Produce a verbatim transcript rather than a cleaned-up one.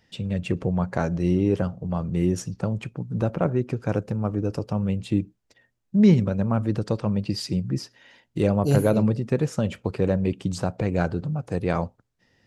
Tinha, tipo, uma cadeira, uma mesa. Então, tipo, dá pra ver que o cara tem uma vida totalmente mínima, né? Uma vida totalmente simples. E é uma pegada Uhum. muito interessante, porque ele é meio que desapegado do material.